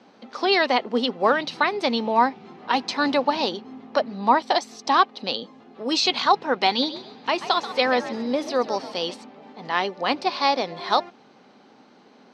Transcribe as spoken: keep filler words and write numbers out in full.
clear that we weren't friends anymore. I turned away, but Martha stopped me. "We should help her, Benny." I saw Sarah's miserable face, and I went ahead and helped